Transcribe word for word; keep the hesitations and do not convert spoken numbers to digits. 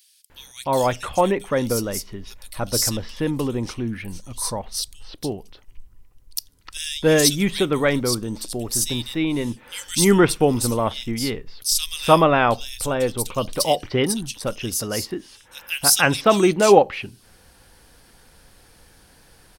Our iconic rainbow laces have become a symbol of inclusion across sport. The use of the rainbow within sport has been seen in numerous forms in the last few years. Some allow players or clubs to opt in, such as the laces, and some leave no option.